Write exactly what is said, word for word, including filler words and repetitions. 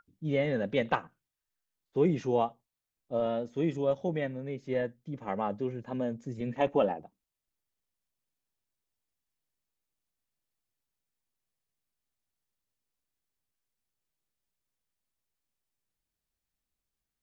一点点的变大。所以说，呃，所以说后面的那些地盘嘛，都是他们自行开阔来的。